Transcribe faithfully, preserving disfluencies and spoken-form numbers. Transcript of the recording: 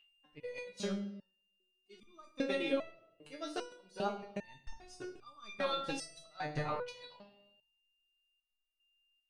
happy to answer. If you like the video, give us a thumbs up and press the bell icon to subscribe to our channel.